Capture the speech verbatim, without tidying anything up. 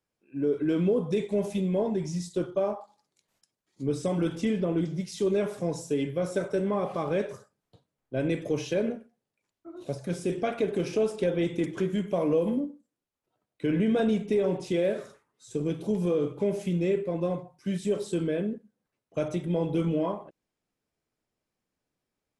le, le mot déconfinement n'existe pas, me semble-t-il, dans le dictionnaire français. Il va certainement apparaître l'année prochaine parce que ce n'est pas quelque chose qui avait été prévu par l'homme, que l'humanité entière se retrouve confinée pendant plusieurs semaines, pratiquement deux mois.